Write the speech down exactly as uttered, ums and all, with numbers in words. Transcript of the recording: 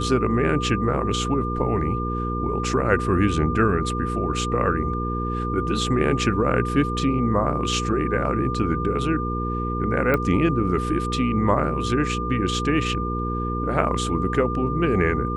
that a man should mount a swift pony, well tried for his endurance before starting, that this man should ride fifteen miles straight out into the desert, and that at the end of the fifteen miles there should be a station, a house with a couple of men in it.